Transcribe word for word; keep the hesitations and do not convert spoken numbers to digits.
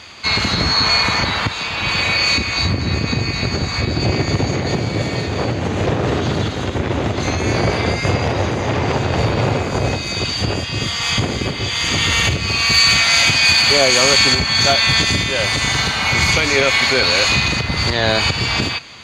Yeah, I reckon that, yeah, there's plenty enough to do it. Yeah.